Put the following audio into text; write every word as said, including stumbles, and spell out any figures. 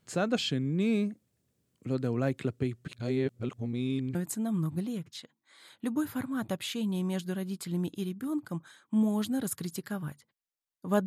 הצד השני, לא יודע, אולי כלפי פלאי ולקומין. Это намного легче. Любой формат общения между родителями и ребенком можно раскритиковать.